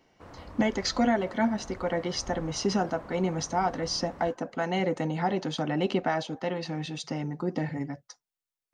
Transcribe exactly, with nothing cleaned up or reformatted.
Näiteks korralik rahvastikuregister, mis sisaldab ka inimeste aadresse, aitab planeerida nii haridusele ligipääsu, tervishoiusüsteemi kui tööhõivet.